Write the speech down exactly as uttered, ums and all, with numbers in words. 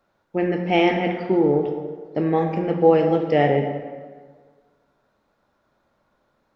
When the pan had cooled, the monk and the boy looked at it.